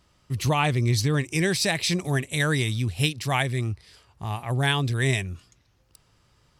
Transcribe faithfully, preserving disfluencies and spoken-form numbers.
driving, is there an intersection or an area you hate driving uh, around or in?